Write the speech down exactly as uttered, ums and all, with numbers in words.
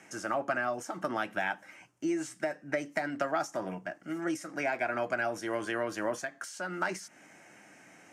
is an Open L, something like that, is that they tend to rust a little bit. And recently I got an Open L zero zero zero six, and nice